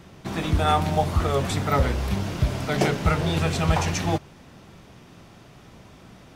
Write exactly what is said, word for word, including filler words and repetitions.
který by nám mohl připravit. Takže první začneme čočkou.